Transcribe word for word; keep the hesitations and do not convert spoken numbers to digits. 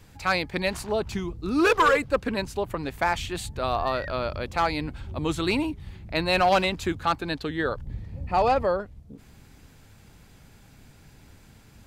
Italian peninsula to liberate the peninsula from the fascist uh, uh, uh, Italian uh, Mussolini, and then on into continental Europe. However,